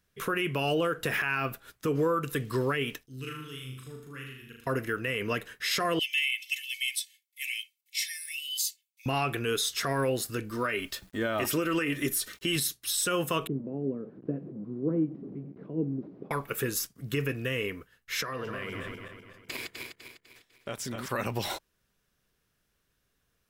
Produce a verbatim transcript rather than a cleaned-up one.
pretty baller to have the word the Great literally incorporated into part of your name. Like Charlemagne literally means, you know, Charles Magnus, Charles the Great. Yeah. It's literally, it's he's so fucking baller that Great becomes part of his given name, Charlemagne. That's incredible.